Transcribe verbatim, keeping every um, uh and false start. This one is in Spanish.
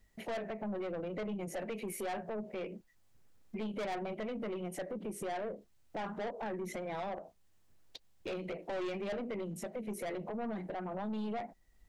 fuerte cuando llegó la inteligencia artificial, porque literalmente la inteligencia artificial tapó al diseñador. Este, hoy en día la inteligencia artificial es como nuestra mano amiga